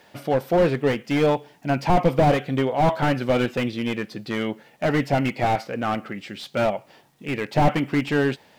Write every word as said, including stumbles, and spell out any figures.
four point four is a great deal, and on top of that, it can do all kinds of other things you need it to do every time you cast a non-creature spell. Either tapping creatures,